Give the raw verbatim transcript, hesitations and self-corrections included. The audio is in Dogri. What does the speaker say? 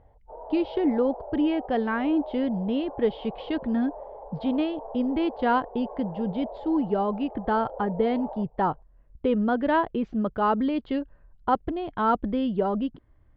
किश लोकप्रिय कलाएं च नेह् प्रशिक्षक न जि'नें इं'दे चा इक जुजित्सु यौगिक दा अध्ययन कीता ते मगरा इस मकाबले च अपने आप दे यौगिक